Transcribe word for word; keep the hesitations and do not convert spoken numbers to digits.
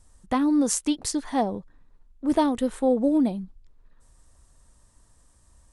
down the steeps of hell without a forewarning.